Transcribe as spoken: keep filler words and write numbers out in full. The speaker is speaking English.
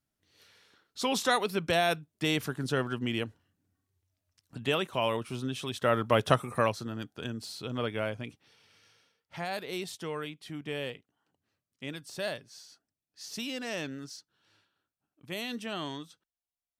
So we'll start with the bad day for conservative media. The Daily Caller, which was initially started by Tucker Carlson and, and another guy, I think, had a story today. And it says, C N N's Van Jones